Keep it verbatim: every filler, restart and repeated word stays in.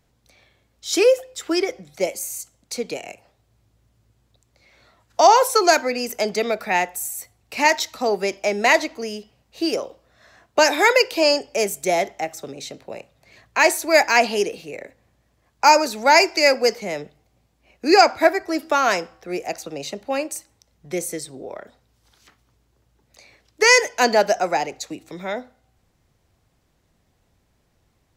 She tweeted this today. All celebrities and Democrats catch COVID and magically heal. But Herman Cain is dead, exclamation point. I swear I hate it here. I was right there with him. We are perfectly fine, three exclamation points. This is war. Then another erratic tweet from her.